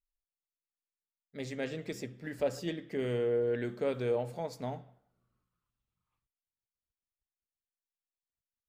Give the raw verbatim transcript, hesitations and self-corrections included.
Mais j'imagine que c'est plus facile que le code en France, non?